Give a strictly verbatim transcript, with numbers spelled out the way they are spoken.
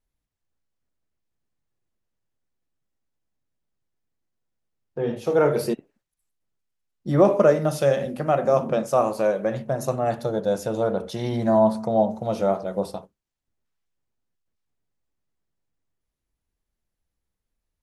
Sí, yo creo que sí. Y vos por ahí, no sé, ¿en qué mercados pensás? O sea, ¿venís pensando en esto que te decía yo de los chinos? ¿Cómo, cómo llevas la cosa?